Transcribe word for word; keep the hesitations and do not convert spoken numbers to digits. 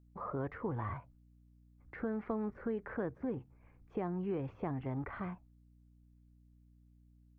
何处来？春风催客醉，江月向人开。